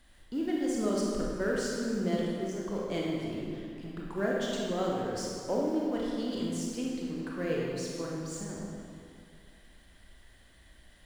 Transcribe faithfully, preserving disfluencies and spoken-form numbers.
Even his most perversely metaphysical envy can begrudge to others only what he instinctively craves for himself.